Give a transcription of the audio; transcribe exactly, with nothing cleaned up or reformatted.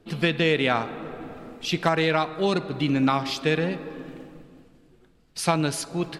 vederea și care era orb din naștere, s-a născut